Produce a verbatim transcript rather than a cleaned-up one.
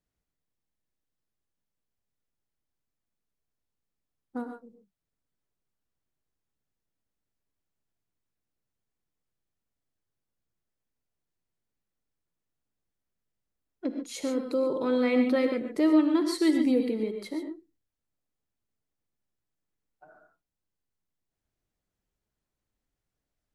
हाँ। अच्छा, तो ऑनलाइन ट्राई करते हैं, वरना स्विस ब्यूटी भी अच्छा है।